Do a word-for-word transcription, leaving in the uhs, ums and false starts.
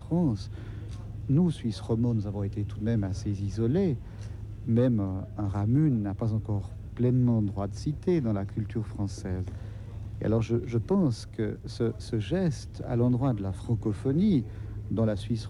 France. Nous, Suisses romands, nous avons été tout de même assez isolés. Même un Ramune n'a pas encore pleinement droit de cité dans la culture française. Et alors je, je pense que ce, ce geste à l'endroit de la francophonie, dont la Suisse